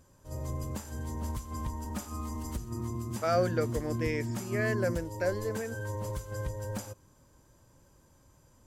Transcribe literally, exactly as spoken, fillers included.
Paulo, como te decía, lamentablemente